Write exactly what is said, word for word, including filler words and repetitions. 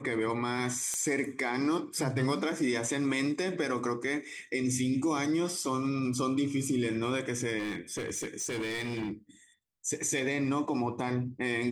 que veo más cercano. O sea, tengo otras ideas en mente, pero creo que en cinco años son, son difíciles, ¿no? De que se, se, se, se den, se, se den, ¿no? Como tal. Eh,